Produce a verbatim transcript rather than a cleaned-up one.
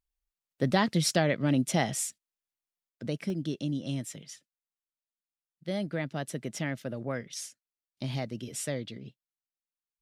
The doctors started running tests, but they couldn't get any answers. Then Grandpa took a turn for the worse and had to get surgery.